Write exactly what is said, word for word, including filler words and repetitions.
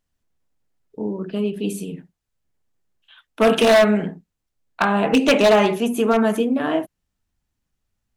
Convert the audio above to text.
Uh, qué difícil. Porque, mm, a ver, viste que era difícil, vos me decís, no, es